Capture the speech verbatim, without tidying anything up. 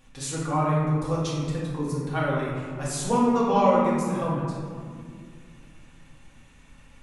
Disregarding the clutching tentacles entirely, I swung the bar against the helmet.